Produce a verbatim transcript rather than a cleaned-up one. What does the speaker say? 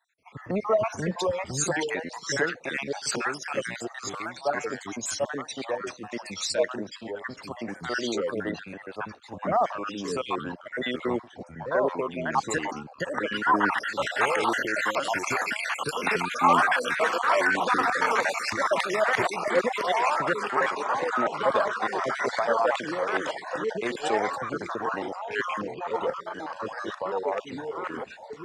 Second, certain episodes of the last between seventeen to seventeen, between thirty and thirty years. Wow. So, are you, oh,